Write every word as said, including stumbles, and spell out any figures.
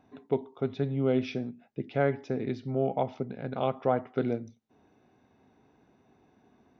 book continuation, the character is more often an outright villain.